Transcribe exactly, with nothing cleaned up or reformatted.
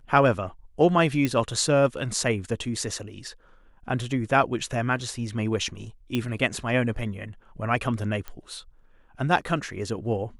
However, all my views are to serve and save the two Sicilies, and to do that which their majesties may wish me, even against my own opinion, when I come to Naples. And that country is at war,